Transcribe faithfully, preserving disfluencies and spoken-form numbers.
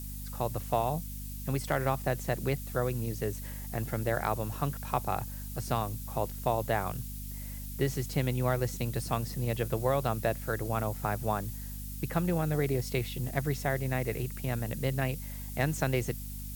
It's called The Fall, and we started off that set with Throwing Muses, and from their album Hunk Papa, a song called Fall Down. This is Tim, and you are listening to Songs from the Edge of the World on Bedford one oh five point one. We come to you on the radio station every Saturday night at eight p.m. and at midnight, and Sundays at